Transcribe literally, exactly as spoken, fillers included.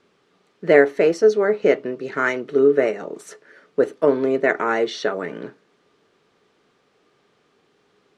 Their faces were hidden behind blue veils, with only their eyes showing.